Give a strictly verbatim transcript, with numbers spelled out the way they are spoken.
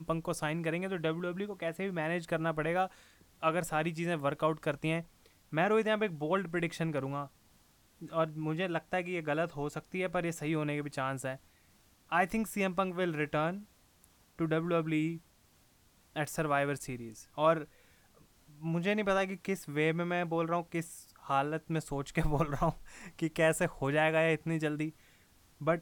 पंक को साइन करेंगे तो डब्ल्यू डब्ल्यू को कैसे भी मैनेज करना पड़ेगा अगर सारी चीज़ें वर्कआउट करती हैं। मैं रोहित यहाँ पे एक बोल्ड प्रिडिक्शन करूँगा और मुझे लगता है कि ये गलत हो सकती है पर ये सही होने के भी चांस है। I think C M punk will return to W W E eight survivor series, और मुझे नहीं पता कि किस वे में मैं बोल रहा हूँ, किस हालत में सोच के बोल रहा हूँ कि कैसे हो जाएगा ये इतनी जल्दी, बट